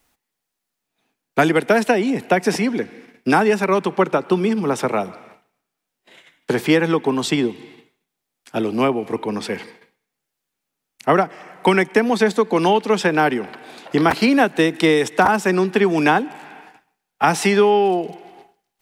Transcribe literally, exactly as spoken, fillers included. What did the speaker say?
La libertad está ahí, está accesible. Nadie ha cerrado tu puerta, tú mismo la has cerrado. Prefieres lo conocido a lo nuevo por conocer. Ahora, conectemos esto con otro escenario. Imagínate que estás en un tribunal, has sido